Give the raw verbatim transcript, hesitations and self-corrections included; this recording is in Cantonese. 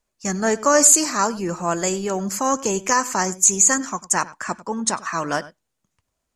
人類該思考如何利用科技加快自身學習及工作效率